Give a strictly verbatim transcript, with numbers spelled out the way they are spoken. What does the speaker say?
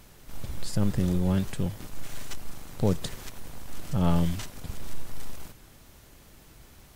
something we want to put um,